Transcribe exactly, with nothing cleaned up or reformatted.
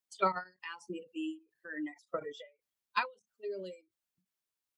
star asked me to be her next protege. I was clearly